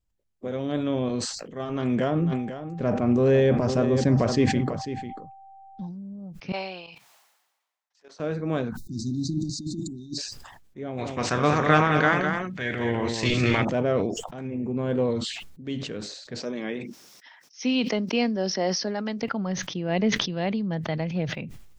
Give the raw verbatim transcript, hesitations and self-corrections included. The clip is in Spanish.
Fueron en los Run and Gun, tratando de pasarlos en Pacífico. Mm, ok. ¿Sí sabes cómo es? Pasarlos en Pacífico es, digamos, pasarlos a Run and Gun, pero sin matar a, a ninguno de los bichos que salen ahí. Sí, te entiendo. O sea, es solamente como esquivar, esquivar y matar al jefe.